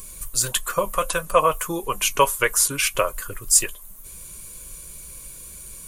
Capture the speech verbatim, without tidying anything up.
sind Körpertemperatur und Stoffwechsel stark reduziert.